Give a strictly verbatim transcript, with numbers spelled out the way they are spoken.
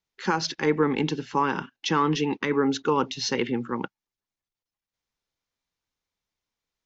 cast Abram into the fire, challenging Abram's God to save him from it.